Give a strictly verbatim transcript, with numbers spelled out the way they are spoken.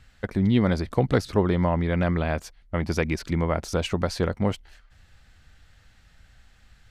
Nyilván ez egy komplex probléma, amire nem lehet, amit az egész klímaváltozásról beszélek most,